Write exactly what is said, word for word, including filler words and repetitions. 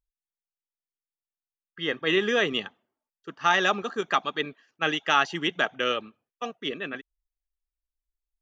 เปลี่ยนไปเรื่อยๆเนี่ยสุดท้ายแล้วมันก็คือกลับมาเป็นนาฬิกาชีวิตแบบเดิมต้องเปลี่ยนแต่นาฬิ